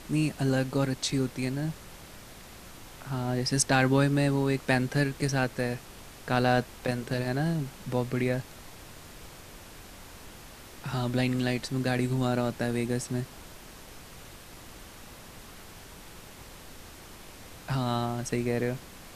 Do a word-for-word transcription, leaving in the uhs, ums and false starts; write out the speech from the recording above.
इतनी अलग और अच्छी होती है ना। हाँ, जैसे स्टार बॉय में वो एक पैंथर के साथ है, काला पैंथर है ना, बहुत बढ़िया। हाँ, ब्लाइंडिंग लाइट्स में गाड़ी घुमा रहा होता है वेगस में। हाँ, सही कह रहे हो।